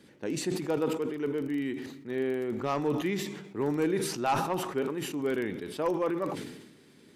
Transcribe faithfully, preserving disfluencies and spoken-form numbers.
და ისეთი გადაწყვეტილებები გამოდის, რომელიც ლახავს ქვეყნის სუვერენიტეტს. საუბარი მაქვს